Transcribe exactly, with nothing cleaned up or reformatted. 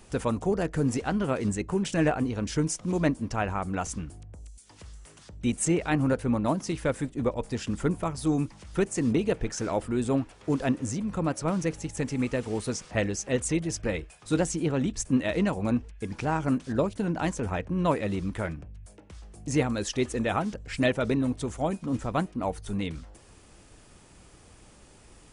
von Kodak können Sie andere in Sekundenschnelle an ihren schönsten Momenten teilhaben lassen. Die C hundertfünfundneunzig verfügt über optischen Fünffach-Zoom, vierzehn Megapixel Auflösung und ein sieben Komma zweiundsechzig Zentimeter großes helles L C-Display, sodass Sie Ihre liebsten Erinnerungen in klaren, leuchtenden Einzelheiten neu erleben können. Sie haben es stets in der Hand, schnell Verbindung zu Freunden und Verwandten aufzunehmen.